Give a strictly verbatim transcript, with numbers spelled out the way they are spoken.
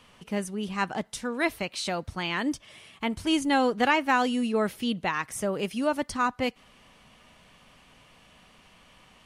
because we have a terrific show planned. And please know that I value your feedback. So if you have a topic